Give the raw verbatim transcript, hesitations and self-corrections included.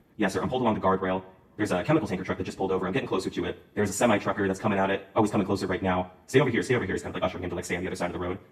Yes, sir. I'm pulled along the guardrail. There's a chemical tanker truck that just pulled over. I'm getting closer to it. There's a semi-trucker that's coming at it. Oh, he's coming closer right now. Stay over here. Stay over here. He's kind of like ushering him to like stay on the other side of the road.